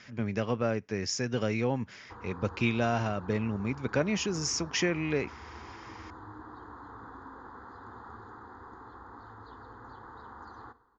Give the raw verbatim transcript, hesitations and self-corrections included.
במידה רבה את סדר היום בקהילה הבינלאומית, וכאן יש איזה סוג של